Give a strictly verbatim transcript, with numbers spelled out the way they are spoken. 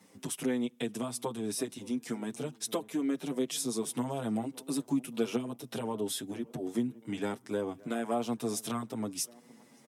построени едва сто деветдесет и един километра, сто километра вече са за основен ремонт, за които държавата трябва да осигури половин милиард лева. Най-важната за страната магистрала